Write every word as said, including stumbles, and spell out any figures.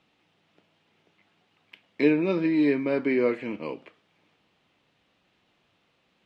In another year maybe I can help.